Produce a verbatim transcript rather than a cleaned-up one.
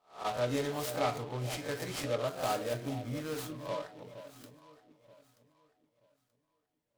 viene mostrato con cicatrici da battaglia sul viso e sul corpo.